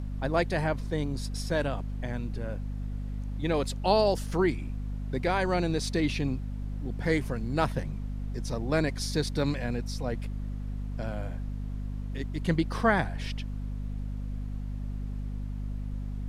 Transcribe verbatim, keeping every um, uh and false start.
I like to have things set up, and, uh, you know, it's all free. The guy running this station will pay for nothing. It's a Linux system, and it's like, uh, it, it can be crashed.